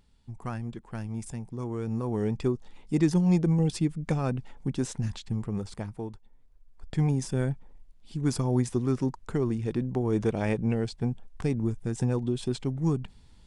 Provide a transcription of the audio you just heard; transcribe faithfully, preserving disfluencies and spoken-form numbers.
From crime to crime he sank lower and lower, until it is only the mercy of God which has snatched him from the scaffold. But to me, sir, he was always the little curly-headed boy that I had nursed and played with as an elder sister would.